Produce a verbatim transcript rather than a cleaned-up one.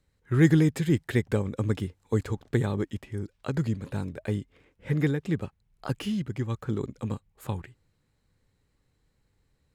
Regulatory crackdown ꯑꯃꯒꯤ ꯑꯣꯏꯊꯣꯛꯄ ꯌꯥꯕ ꯏꯊꯤꯜ ꯑꯗꯨꯒꯤ ꯃꯇꯥꯡꯗ ꯑꯩ ꯍꯦꯟꯒꯠꯂꯛꯂꯤꯕ ꯑꯀꯤꯕꯒꯤ ꯋꯥꯈꯜꯂꯣꯟ ꯑꯃ ꯐꯥꯎꯔꯤ꯫